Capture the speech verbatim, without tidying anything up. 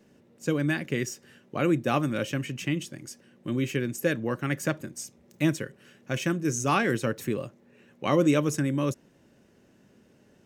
So in that case, why do we daven that Hashem should change things, when we should instead work on acceptance? Answer: Hashem desires our tefillah. Why were the Avos and Imos